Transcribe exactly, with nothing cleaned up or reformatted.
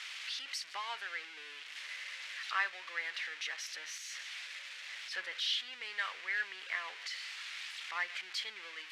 keeps bothering me, I will grant her justice, so that she may not wear me out by continually